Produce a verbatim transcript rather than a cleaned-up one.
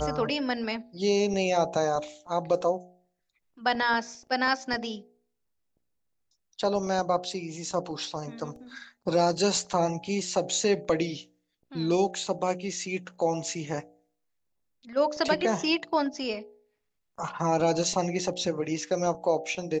से हाँ, थोड़ी मन में। ये नहीं आता यार, आप बताओ। बनास, बनास नदी। चलो मैं अब आपसे इजी सा पूछता हूँ एकदम। हम्म। राजस्थान की सबसे बड़ी हम्म। लोकसभा की सीट कौन सी है? लोकसभा ठीक की है। सीट कौन सी है? हाँ, राजस्थान की सबसे बड़ी, इसका मैं आपको ऑप्शन